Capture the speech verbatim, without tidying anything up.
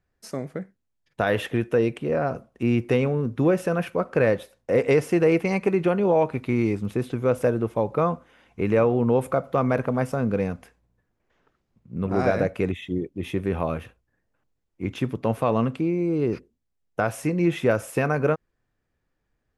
Ação, foi? Tá escrito aí que é. E tem um- duas cenas pós-crédito. É- Esse daí tem aquele Johnny Walker, que não sei se tu viu a série do Falcão, ele é o novo Capitão América mais sangrento, no Ah, lugar é? daquele Steve Steve Rogers. E tipo, estão falando que tá sinistro. E a cena